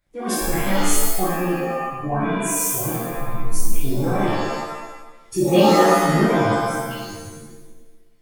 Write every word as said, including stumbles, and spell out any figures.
There was perhaps only one slight period to make up